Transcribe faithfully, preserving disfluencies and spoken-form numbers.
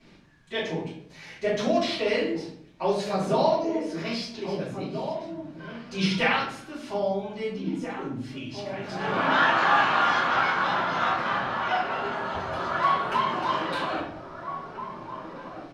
Der Tod. Der Tod stellt aus versorgungsrechtlicher Sicht die stärkste Form der Diensteunfähigkeit dar.